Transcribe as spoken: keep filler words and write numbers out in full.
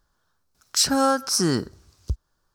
车子